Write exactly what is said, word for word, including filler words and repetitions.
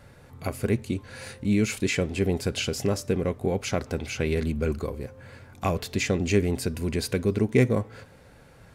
Afryki i już w tysiąc dziewięćset szesnastym roku obszar ten przejęli Belgowie, a od tysiąc dziewięćset dwudziestego drugiego